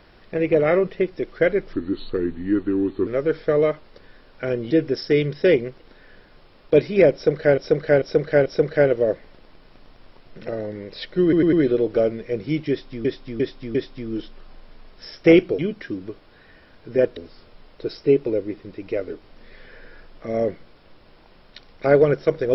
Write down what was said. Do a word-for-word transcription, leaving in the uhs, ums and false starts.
And again, I don't take the credit for this idea. There was another fella, and he did the same thing, but he had some kind of some kind of some kind of some kind of a um, screwy little gun, and he just used used used used staple YouTube that to staple everything together. Uh, I wanted something